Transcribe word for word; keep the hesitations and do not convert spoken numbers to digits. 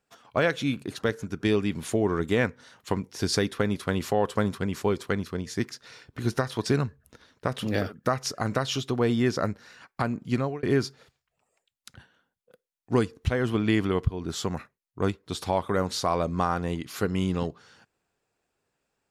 I actually expect them to build even further again from to say twenty twenty-four, twenty twenty-five, twenty twenty-six, because that's what's in him. That's yeah. that's and that's just the way he is. And and you know what it is, right? Players will leave Liverpool this summer, right? There's talk around Salah, Mane, Firmino,